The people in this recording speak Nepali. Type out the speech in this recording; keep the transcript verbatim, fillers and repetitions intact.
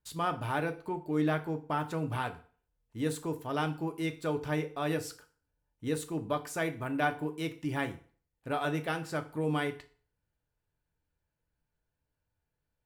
समा भारतको कोइलाको पाँचौँ भाग, यसको फलामको एक चौथाइ अयस्क, यसको बक्साइट भण्डारको एक तिहाइ र अधिकांश क्रोमाइट